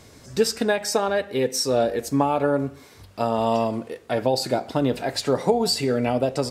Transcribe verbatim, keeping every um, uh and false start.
disconnects on it. It's uh, it's modern. Um, I've also got plenty of extra hose here now. That doesn't